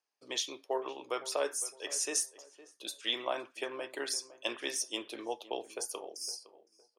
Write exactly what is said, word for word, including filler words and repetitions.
submission portal websites exist to streamline filmmakers' entries into multiple festivals.